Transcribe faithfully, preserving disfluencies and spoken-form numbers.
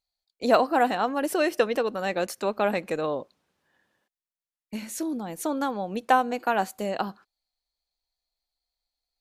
いや、わからへん。あんまりそういう人見たことないからちょっとわからへんけど。え、そうなんや。そんなもん見た目からして、あ、